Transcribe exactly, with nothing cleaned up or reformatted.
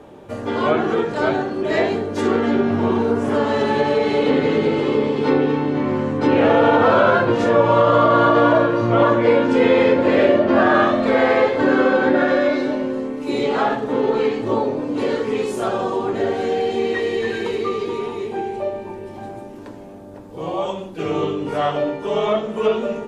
Con tưởng rằng con vững